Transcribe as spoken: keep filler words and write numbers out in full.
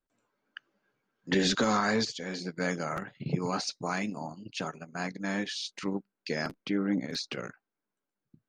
Disguised as a beggar, he was spying on Charlemagne's troop camp during Easter.